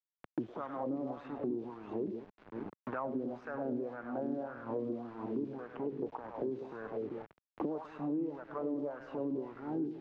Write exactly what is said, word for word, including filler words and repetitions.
Estamos no século vinte, donc il y a un certain environnement libre pour qu'on puisse continuer la prolongation des rôles